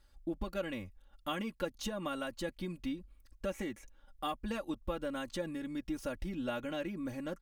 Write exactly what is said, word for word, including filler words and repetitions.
उपकरणे आणि कच्च्या मालाच्या किंमती तसेच आपल्या उत्पादनाच्या निर्मितीसाठी लागणारी मेहनत